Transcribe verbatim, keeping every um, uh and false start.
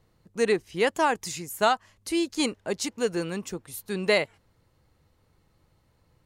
Fiyat artışı ise TÜİK'in açıkladığının çok üstünde.